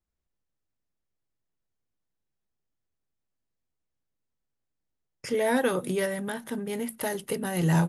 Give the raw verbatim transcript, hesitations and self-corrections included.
Claro, y además también está el tema del agua.